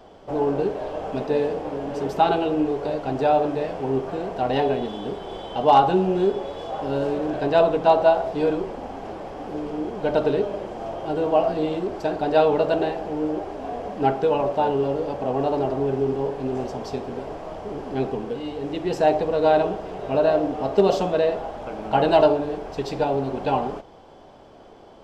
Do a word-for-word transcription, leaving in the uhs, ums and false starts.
അതുകൊണ്ട് മറ്റേ സംസ്ഥാനങ്ങളിൽ നിന്നൊക്കെ കഞ്ചാവിൻ്റെ ഒഴുക്ക് തടയാൻ കഴിഞ്ഞിട്ടുണ്ട്. അപ്പോൾ അതിൽ നിന്ന് കഞ്ചാവ് കിട്ടാത്ത ഈ ഒരു ഘട്ടത്തിൽ അത് ഈ കഞ്ചാവ് ഇവിടെ തന്നെ നട്ട് വളർത്താനുള്ള ഒരു പ്രവണത നടന്നു വരുന്നുണ്ടോ എന്നുള്ളൊരു സംശയത്തിൽ ഞങ്ങൾക്കുണ്ട്. ഈ N D P S act പ്രകാരം വളരെ പത്ത് വർഷം വരെ കഠിനതടവിന് ശിക്ഷിക്കാവുന്ന കുറ്റമാണ്.